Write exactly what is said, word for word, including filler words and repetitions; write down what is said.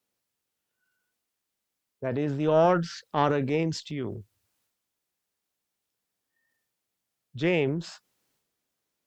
That is, the odds are against you. James,